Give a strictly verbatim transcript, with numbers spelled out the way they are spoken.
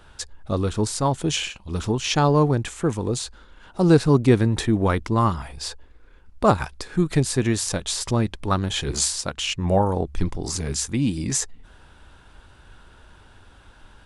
a little selfish, a little shallow and frivolous, a little given to white lies. But who considers such slight blemishes, such moral pimples as these,